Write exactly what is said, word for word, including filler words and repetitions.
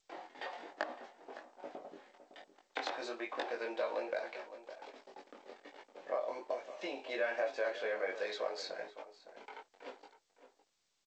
Just because it'll be quicker than doubling back. Right, I think you don't have to actually remove these ones, so